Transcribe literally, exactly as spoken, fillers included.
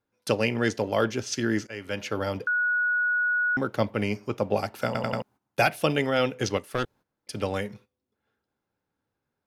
Delane raised the largest Series A venture round company with a black founder. That funding round is what first to Delane.